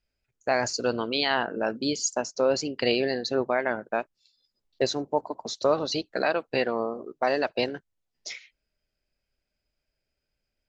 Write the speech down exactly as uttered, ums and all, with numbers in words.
La gastronomía, las vistas, todo es increíble en ese lugar, la verdad. Es un poco costoso, sí, claro, pero vale la pena.